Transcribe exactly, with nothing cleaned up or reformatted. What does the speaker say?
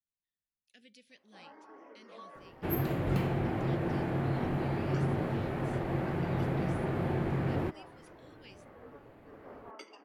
of a different light and healthy.